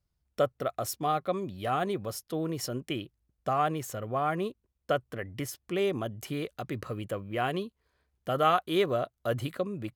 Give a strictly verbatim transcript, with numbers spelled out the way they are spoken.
तत्र अस्माकं यानि वस्तूनि सन्ति तानि सर्वाणि तत्र डिस्प्ले मध्ये अपि भवितव्यानि तदा एव अधिकं विक्